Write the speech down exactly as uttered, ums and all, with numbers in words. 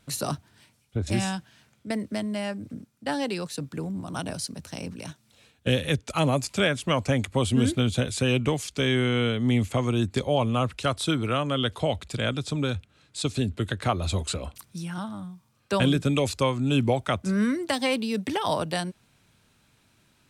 också. Precis. Eh, men men eh, där är det ju också blommorna då som är trevliga. Ett annat träd som jag tänker på som just mm. nu säger doft är ju min favorit i Alnarp, kratsuran eller kakträdet som det så fint brukar kallas också. Ja. De... En liten doft av nybakat. Mm, där är det ju bladen.